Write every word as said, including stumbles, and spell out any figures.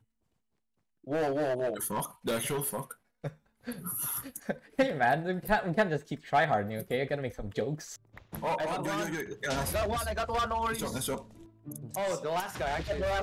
Whoa, whoa, whoa. The fuck? The actual fuck? Hey man, we can't, we can't just keep tryharding, okay? I gotta make some jokes. Oh, I got oh, one. Good, good, good. Yeah, I got one, I got one, no worries. Let's go, let's go. Oh, the last guy, actually.